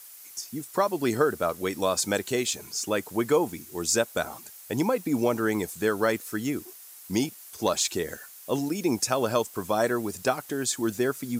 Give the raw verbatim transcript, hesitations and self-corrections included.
You've probably heard about weight loss medications like Wegovy or Zepbound, and you might be wondering if they're right for you. Meet PlushCare, a leading telehealth provider with doctors who are there for you